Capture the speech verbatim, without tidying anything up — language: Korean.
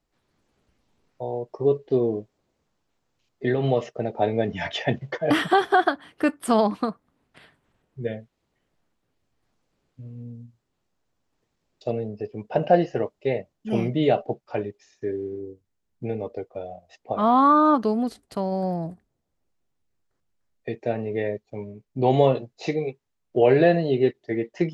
어, 그것도 일론 머스크나 가능한 이야기 아닐까요? 그쵸? 네. 음, 저는 이제 좀 판타지스럽게 네. 좀비 아포칼립스는 어떨까 싶어요. 아, 너무 좋죠. 일단 이게 좀 노멀, 지금 원래는 이게 되게 특이